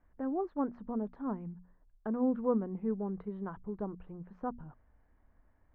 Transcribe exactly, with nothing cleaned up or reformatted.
There was once upon a time an old woman who wanted an apple dumpling for supper.